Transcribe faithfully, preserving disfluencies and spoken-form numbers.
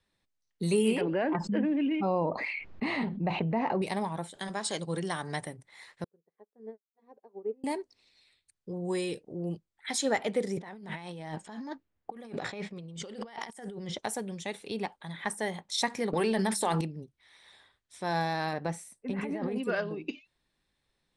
ايه ده ليه؟ بجد؟ عشان ليه؟ اه بحبها قوي. انا ما اعرفش، انا بعشق الغوريلا عامه. فكنت حاسه ان انا هبقى غوريلا و... ومحدش يبقى قادر يتعامل معايا، فاهمه؟ كله هيبقى خايف مني. مش هقول لك بقى اسد ومش اسد ومش عارف ايه، لا انا حاسه شكل الغوريلا نفسه عاجبني. فبس إيه ده؟ انتي حاجة طب انتي غريبة قوي. برضه